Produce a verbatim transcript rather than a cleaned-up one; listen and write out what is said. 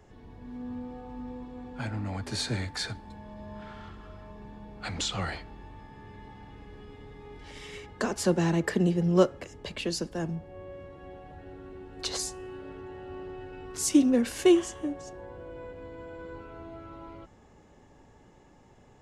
I don't know what to say except I'm sorry. It got so bad I couldn't even look at pictures of them. Just seeing their faces.